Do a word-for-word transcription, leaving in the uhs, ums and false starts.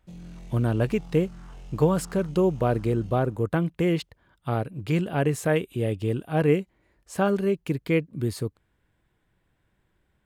ᱚᱱᱟ ᱞᱟᱹᱜᱤᱫᱛᱮ ᱜᱟᱣᱥᱠᱟᱨ ᱫᱚ ᱵᱟᱨᱜᱮᱞ ᱵᱟᱨ ᱜᱚᱴᱟᱝ ᱴᱮᱥᱴ ᱟᱨ ᱜᱮᱞᱟᱨᱮᱥᱟᱭ ᱮᱭᱟᱭᱜᱮᱞ ᱟᱨᱮ ᱥᱟᱞ ᱨᱮ ᱠᱨᱤᱠᱮᱴ ᱵᱤᱥᱵᱚ